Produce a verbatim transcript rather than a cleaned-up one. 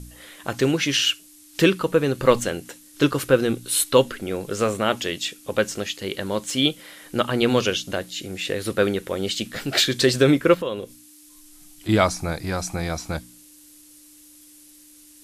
a ty musisz tylko pewien procent, tylko w pewnym stopniu zaznaczyć obecność tej emocji, no a nie możesz dać im się zupełnie ponieść i krzyczeć do mikrofonu. Jasne, jasne, jasne.